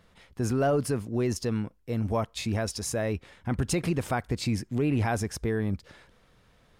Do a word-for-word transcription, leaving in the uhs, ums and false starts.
There's loads of wisdom in what she has to say, and particularly the fact that she's really has experienced